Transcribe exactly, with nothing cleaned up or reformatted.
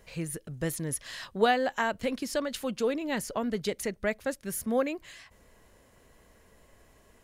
his business. Well, uh, thank you so much for joining us on the Jet Set Breakfast this morning.